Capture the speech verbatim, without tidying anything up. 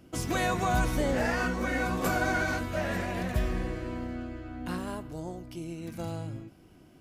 We're worth it, and we're worth it. I won't give up.